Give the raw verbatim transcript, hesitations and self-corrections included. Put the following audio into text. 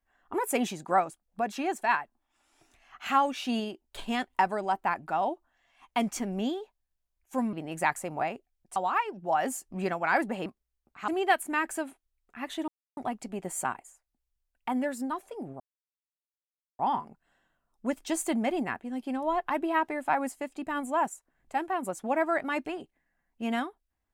I'm not saying she's gross, but she is fat. How she can't ever let that go. And to me, from being the exact same way, how I was, you know, when I was behaving, how, to me that smacks of, I actually don't like to be this size. And there's nothing wrong with just admitting that. Being like, you know what? I'd be happier if I was fifty pounds less, ten pounds less, whatever it might be, you know?